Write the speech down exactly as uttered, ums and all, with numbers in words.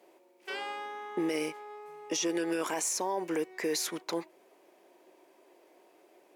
mais je ne me rassemble que sous ton